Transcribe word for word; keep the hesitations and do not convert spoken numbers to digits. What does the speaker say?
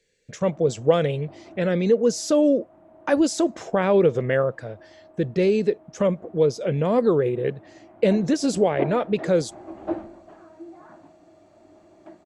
Trump was running. And I mean, it was so, I was so proud of America the day that Trump was inaugurated. And this is why, not because